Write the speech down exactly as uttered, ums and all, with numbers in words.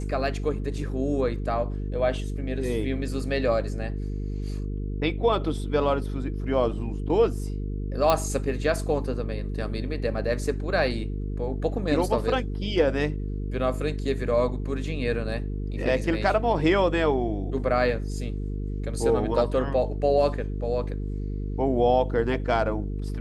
fica lá de corrida de rua e tal. Eu acho os primeiros Sim. filmes os melhores, né? Tem quantos Velozes e Furiosos? Uns doze? Nossa, perdi as contas também, não tenho a mínima ideia, mas deve ser por aí. Um pouco menos, virou uma talvez. franquia, né? Virou uma franquia, virou algo por dinheiro, né? É, aquele cara morreu, né? O, o Brian, sim. Que eu não sei Paul o nome do autor, Paul, Paul Walker. Paul Walker. Paul Walker, né, cara? O